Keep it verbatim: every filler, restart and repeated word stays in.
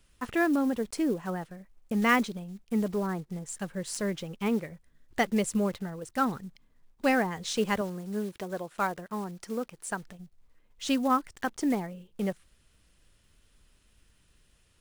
After a moment or two, however, imagining, in the blindness of her surging anger, that Miss Mortimer was gone, whereas she had only moved a little farther on to look at something, she walked up to Mary in a